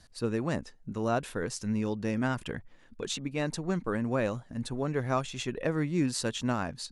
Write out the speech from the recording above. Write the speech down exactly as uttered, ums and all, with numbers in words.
So they went, the lad first and the old dame after, but she began to whimper and wail, and to wonder how she should ever use such knives.